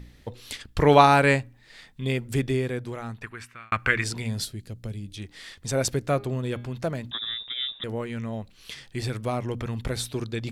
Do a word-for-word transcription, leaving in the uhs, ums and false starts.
provare né vedere durante questa Paris Games Week a Parigi. Mi sarei aspettato uno degli appuntamenti che vogliono riservarlo per un press tour dedicato